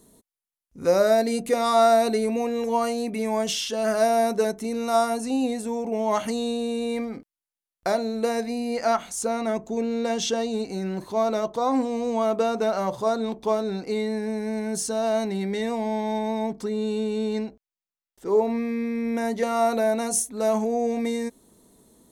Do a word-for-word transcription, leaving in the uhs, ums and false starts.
ذلك عالم الغيب والشهادة العزيز الرحيم الذي أحسن كل شيء خلقه وبدأ خلق الإنسان من طين ثم جعل نسله من